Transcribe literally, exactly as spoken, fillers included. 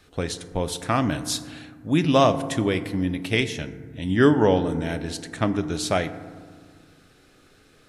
place to post comments. We love two-way communication, and your role in that is to come to the site